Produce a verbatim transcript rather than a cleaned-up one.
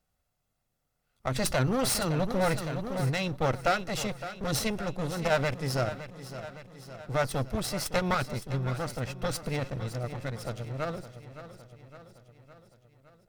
Acestea nu sunt lucruri neimportante și un simplu cuvânt de avertizare. V-ați opus sistematic, dumneavoastră și toți prietenii de la Conferința Generală,